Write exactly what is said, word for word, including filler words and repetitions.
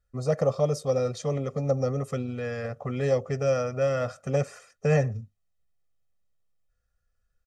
مذاكرة خالص ولا الشغل اللي كنا بنعمله في الكلية وكده، ده اختلاف تاني.